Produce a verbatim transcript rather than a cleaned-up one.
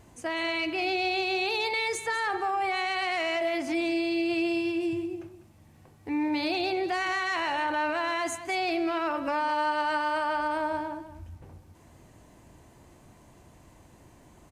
Singing Saboyerji, Mindaravasti Moga.